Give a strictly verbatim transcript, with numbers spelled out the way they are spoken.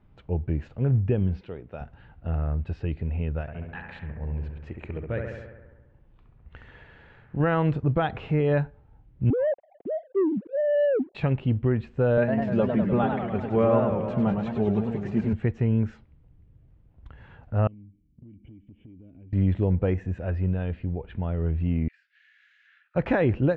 or boost. I'm going to demonstrate that um, just so you can hear that in action on this particular bass. Round the back here, chunky bridge there, it's lovely black as well to match all the fixtures and fittings. Um, really pleased to see that as usual on basses, as you know if you watch my reviews. Okay, let's